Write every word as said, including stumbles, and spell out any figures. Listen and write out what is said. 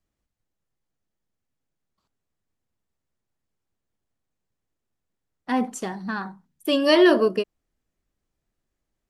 अच्छा हाँ, सिंगल लोगों के।